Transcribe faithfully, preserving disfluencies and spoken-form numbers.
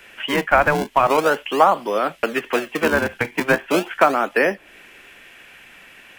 fiecare o parolă slabă, dispozitivele respective sunt scanate